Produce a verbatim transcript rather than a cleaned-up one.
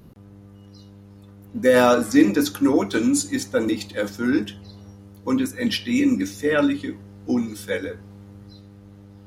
Der Sinn des Knotens ist dann nicht erfüllt und es entstehen gefährliche Unfälle.